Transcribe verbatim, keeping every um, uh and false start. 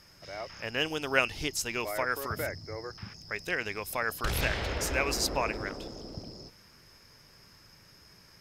And then when the round hits, they go fire, fire for, for effect. Over. Right there, they go fire for effect. So that was a spotting round.